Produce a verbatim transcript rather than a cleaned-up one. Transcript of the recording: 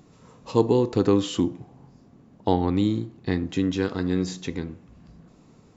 Herbal Turtle Soup Orh Nee and Ginger Onions Chicken